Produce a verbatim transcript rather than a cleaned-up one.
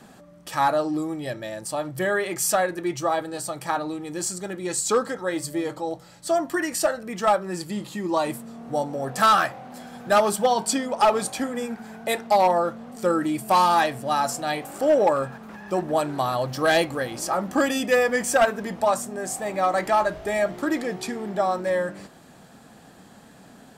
Catalunya, man. So I'm very excited to be driving this on Catalunya. This is going to be a circuit race vehicle, so I'm pretty excited to be driving this V Q Life one more time. Now as well too, I was tuning an R thirty-five last night for the one mile drag race. I'm pretty damn excited to be busting this thing out. I got it damn pretty good tuned on there.